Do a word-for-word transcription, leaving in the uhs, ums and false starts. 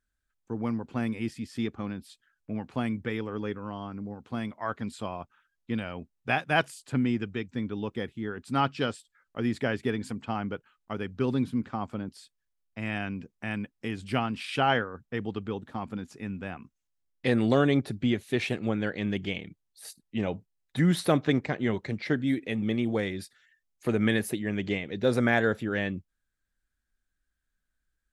for when we're playing A C C opponents, when we're playing Baylor later on, and when we're playing Arkansas. You know, that that's to me the big thing to look at here. It's not just are these guys getting some time, but are they building some confidence, and and is Jon Scheyer able to build confidence in them and learning to be efficient when they're in the game? You know, do something, you know, contribute in many ways for the minutes that you're in the game. It doesn't matter if you're in